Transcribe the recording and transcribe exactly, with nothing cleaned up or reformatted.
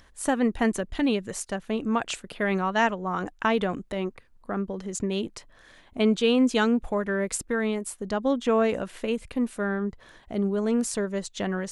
Seven pence a penny of this stuff ain't much for carrying all that along, I don't think, grumbled his mate, and Jane's young porter experienced the double joy of faith confirmed and willing service generously